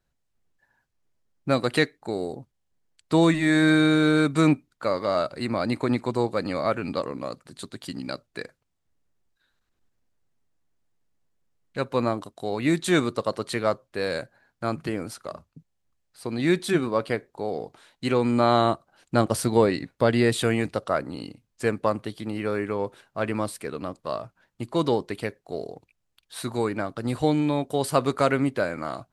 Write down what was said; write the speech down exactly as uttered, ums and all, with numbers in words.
なんか結構、どういう文化が今、ニコニコ動画にはあるんだろうなってちょっと気になって。やっぱなんかこう、YouTube とかと違って、なんていうんですか。その YouTube は結構、いろんな、なんかすごいバリエーション豊かに、全般的にいろいろありますけど、なんか、ニコ動って結構、すごいなんか日本のこうサブカルみたいな